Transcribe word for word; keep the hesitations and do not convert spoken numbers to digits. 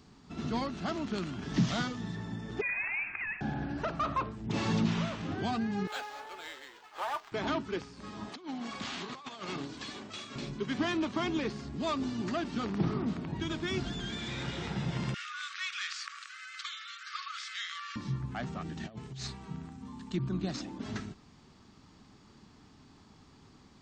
George Hamilton has one. The helpless. Two brothers. To befriend the friendless. One legend. To defeat. I found it helps to keep them guessing.